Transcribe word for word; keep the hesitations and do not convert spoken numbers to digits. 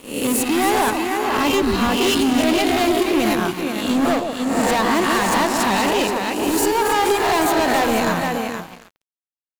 SBI ᱟᱹᱰᱤ ᱵᱷᱟᱜᱮ internet banking ᱢᱮᱱᱟᱜᱼᱟ। ᱤᱧ ᱫᱚ ᱡᱟᱦᱟᱱ ᱟᱡᱷᱟᱴ ᱪᱷᱟᱲᱟ ᱜᱮ ᱩᱥᱟᱹᱨᱟ ᱠᱟᱹᱣᱰᱤᱧ ᱴᱨᱟᱱᱥᱯᱷᱟᱨ ᱫᱟᱲᱮᱭᱟᱜᱼᱟ।